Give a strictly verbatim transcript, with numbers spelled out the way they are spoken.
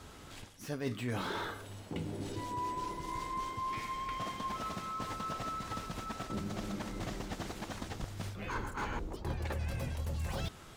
Ça va être dur.